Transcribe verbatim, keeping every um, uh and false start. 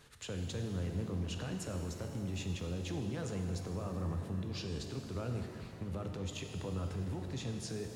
W przeliczeniu na jednego mieszkańca w ostatnim dziesięcioleciu Unia zainwestowała w ramach funduszy strukturalnych wartość ponad dwa tysiące